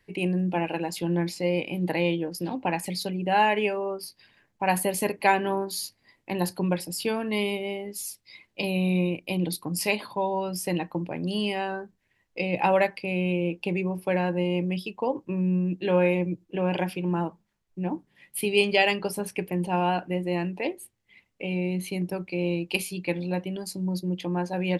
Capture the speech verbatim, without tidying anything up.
tienen para relacionarse entre ellos, ¿no? Para ser solidarios, para ser cercanos en las conversaciones, eh, en los consejos, en la compañía. Eh, ahora que, que vivo fuera de México, mm, lo he, lo he reafirmado, ¿no? Si bien ya eran cosas que pensaba desde antes, eh, siento que, que sí, que los latinos somos mucho más abiertos